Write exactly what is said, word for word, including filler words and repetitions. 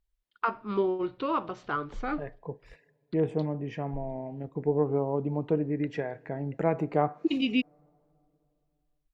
Ah, molto, abbastanza. Ecco, io sono, diciamo, mi occupo proprio di motori di ricerca. In pratica, Quindi di